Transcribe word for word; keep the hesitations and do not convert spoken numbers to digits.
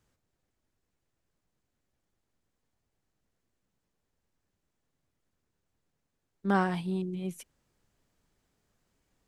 Imagínese.